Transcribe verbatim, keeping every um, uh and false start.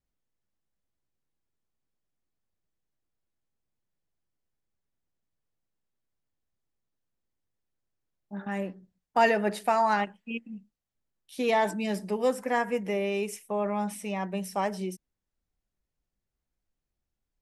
Ai, olha, eu vou te falar que, que as minhas duas gravidez foram assim abençoadíssimas.